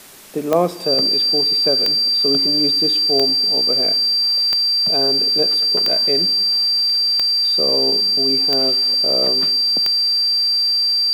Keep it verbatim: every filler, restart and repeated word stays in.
the last term is forty-seven, so we can use this form over here. And let's put that in. So we have um,